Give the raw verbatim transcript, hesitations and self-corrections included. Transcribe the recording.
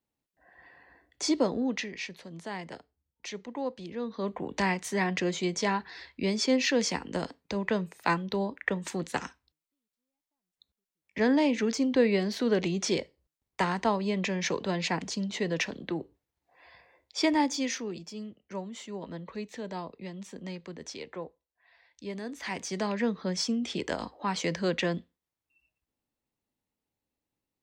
基本物质是存在的，只不过比任何古代自然哲学家原先设想的都更繁多、更复杂。人类如今对元素的理解达到验证手段上精确的程度，现代技术已经容许我们推测到原子内部的结构，也能采集到任何星体的化学特征。